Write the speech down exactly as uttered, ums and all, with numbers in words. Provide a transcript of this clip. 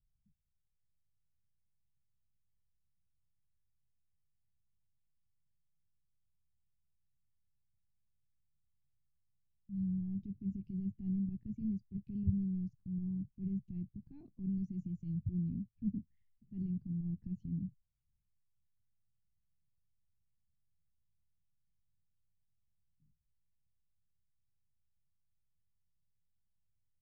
Ah, yo pensé que ya estaban en vacaciones porque los niños como por esta época, o no sé si es en junio, salen como vacaciones.